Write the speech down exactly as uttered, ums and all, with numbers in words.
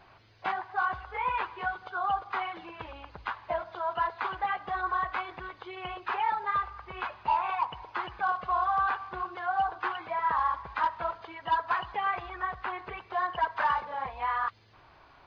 Eu só sei que eu sou feliz. Eu sou Vasco da Gama desde o dia em que eu nasci. É, e só posso me orgulhar. A torcida vascaína sempre canta pra ganhar.